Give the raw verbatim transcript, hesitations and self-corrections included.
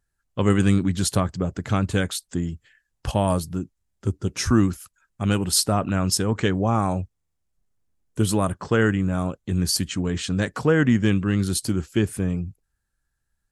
of everything that we just talked about, the context, the pause, the, the, the truth, I'm able to stop now and say, okay, wow, there's a lot of clarity now in this situation. That clarity then brings us to the fifth thing,